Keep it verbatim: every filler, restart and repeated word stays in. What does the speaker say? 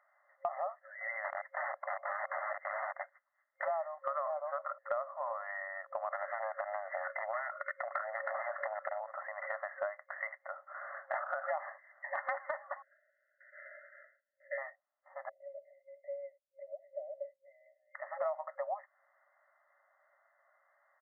Ajá. Claro, no, no, claro. Yo tra trabajo eh, como relación de dependencia. Igual, las preguntas iniciales ya existo. Ya. ¿Es un trabajo que te gusta?